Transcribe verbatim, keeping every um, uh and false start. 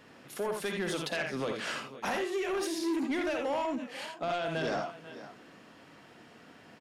four figures of text. Like, I didn't, I wasn't even here that long. Uh, and then, yeah.